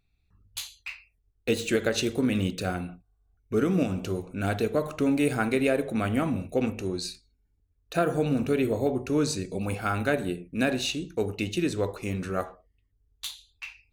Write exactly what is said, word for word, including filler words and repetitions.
Ekicweka ky'ikumi n'itaano. Buri muntu naateekwa kutunga ihanga eri arikumanywamu nk'omutuuzi. Tariho muntu orihwaho obutuuzi omu ihanga rye narishi obutiikirizibwa kuhinduraho.